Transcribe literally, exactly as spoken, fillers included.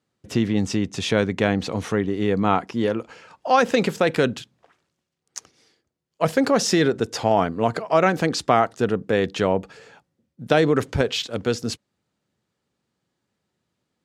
T V N Z to show the games on free-to-air. Mark, yeah, I think if they could, I think I said at the time, like, I don't think Spark did a bad job. They would have pitched a business